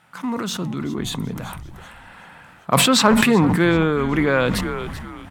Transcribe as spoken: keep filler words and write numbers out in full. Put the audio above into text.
함으로써 누리고 있습니다. 앞서 살핀 그 우리가